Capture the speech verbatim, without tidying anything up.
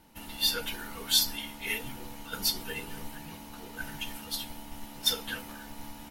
Community Center hosts the annual Pennsylvania Renewable Energy Festival in September.